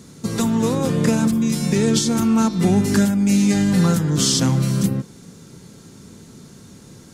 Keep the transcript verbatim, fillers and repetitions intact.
Tão louca, me beija na boca, me ama no chão.